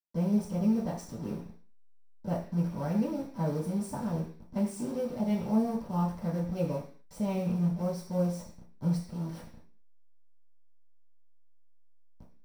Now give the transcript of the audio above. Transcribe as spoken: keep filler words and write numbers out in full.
Things getting the best of you. But before I knew it, I was inside and seated at an oilcloth-covered table, saying in a hoarse voice, "Roast beef."